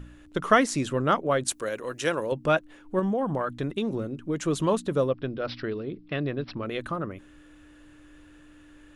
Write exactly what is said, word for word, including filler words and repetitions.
The crises were not widespread or general, but were more marked in England, which was most developed industrially and in its money economy.